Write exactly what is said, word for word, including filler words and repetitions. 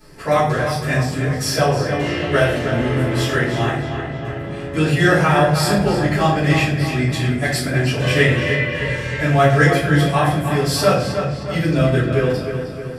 Progress tends to accelerate rather than move in a straight line. You'll hear how simple recombinations lead to exponential change, and why breakthroughs often feel sudden, even though they're built